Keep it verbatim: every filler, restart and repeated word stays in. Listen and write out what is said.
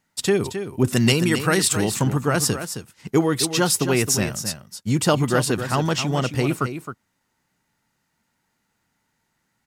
too, with the Name Your Price tool from Progressive. It works just the way it sounds. You tell Progressive how much you want to pay for